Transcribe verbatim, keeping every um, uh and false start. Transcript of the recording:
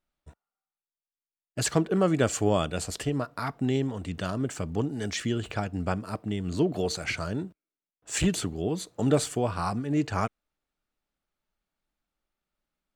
Es kommt immer wieder vor, dass das Thema Abnehmen und die damit verbundenen Schwierigkeiten beim Abnehmen so groß erscheinen, viel zu groß, um das Vorhaben in die Tat